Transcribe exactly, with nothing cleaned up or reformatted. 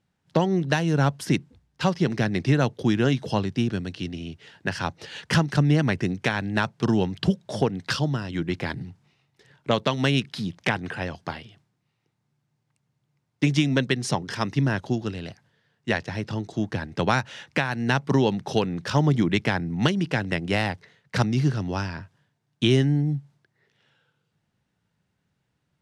ต้องได้รับสิทธิ์เท่าเทียมกันอย่างที่เราคุยเรื่อง equality ไปเมื่อกี้นี้นะครับคำคำนี้หมายถึงการนับรวมทุกคนเข้ามาอยู่ด้วยกันเราต้องไม่กีดกันใครออกไปจริงๆมันเป็นสองคำที่มาคู่กันเลยแหละอยากจะให้ท่องคู่กันแต่ว่าการนับรวมคนเข้ามาอยู่ด้วยกันไม่มีการแบ่งแยกคำนี้คือคำว่า in